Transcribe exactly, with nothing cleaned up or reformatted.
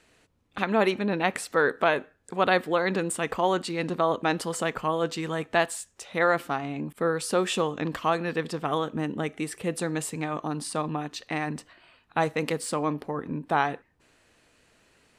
I'm not even an expert, but what I've learned in psychology and developmental psychology, like that's terrifying for social and cognitive development. Like these kids are missing out on so much. And I think it's so important that